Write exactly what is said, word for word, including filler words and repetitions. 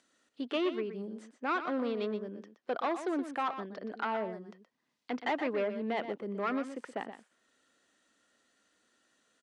He gave readings not only in England, but also in Scotland and Ireland, and everywhere he met with enormous success.